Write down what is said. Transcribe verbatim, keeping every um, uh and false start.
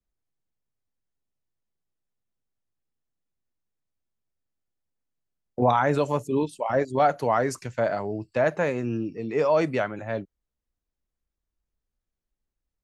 وعايز اوفر فلوس وعايز وقت وعايز كفاءة، والتلاتة الاي اي بيعملها له.